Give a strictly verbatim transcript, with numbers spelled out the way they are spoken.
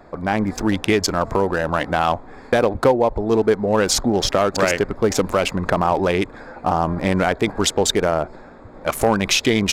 ninety-three kids in our program right now. That'll go up a little bit more as school starts, because right. typically some freshmen come out late. Um, and I think we're supposed to get a, a foreign exchange